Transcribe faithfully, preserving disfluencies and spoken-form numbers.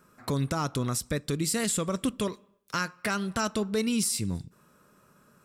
raccontato un aspetto di sé e soprattutto ha cantato benissimo.